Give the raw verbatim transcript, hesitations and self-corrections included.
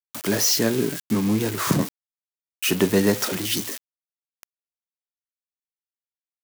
glacial me mouilla le front. Je devais être livide.